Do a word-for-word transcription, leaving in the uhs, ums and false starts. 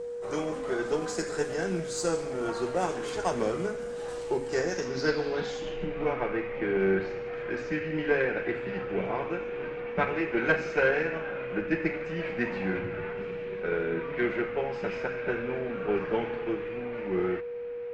Donc, euh, donc c'est très bien, nous sommes au bar du Cher Ammon, au Caire, et nous allons ainsi pouvoir avec euh, Sylvie Miller et Philippe Ward parler de Lasserre, le détective des dieux, euh, que je pense un certain nombre d'entre vous euh,